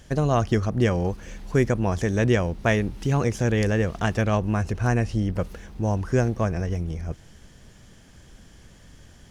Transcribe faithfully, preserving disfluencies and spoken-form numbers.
ไม่ต้องรอคิวครับเดี๋ยวคุยกับหมอเสร็จแล้วเดี๋ยวไปที่ห้องเอ็กซเรย์แล้วเดี๋ยวอาจจะรอประมาณสิบห้านาทีแบบวอร์มเครื่องก่อนอะไรอย่างนี้ครับ